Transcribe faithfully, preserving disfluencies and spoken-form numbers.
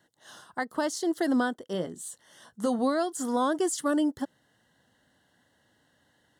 Our question for the month is, the world's longest running...